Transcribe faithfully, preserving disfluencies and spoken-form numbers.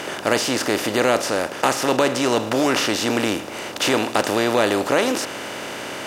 Российская Федерация освободила больше земли, чем отвоевали украинцы,